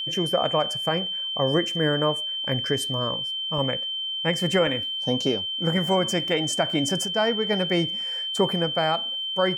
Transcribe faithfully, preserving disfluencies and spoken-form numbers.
Individuals that I'd like to thank are Rich Mironov and Chris Miles. Ahmed, thanks for joining. Thank you. Looking forward to getting stuck in. So today we're going to be talking about break